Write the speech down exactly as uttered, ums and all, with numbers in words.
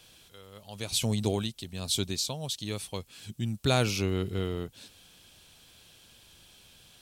Euh, en version hydraulique, eh bien, se descend, ce qui offre une plage euh,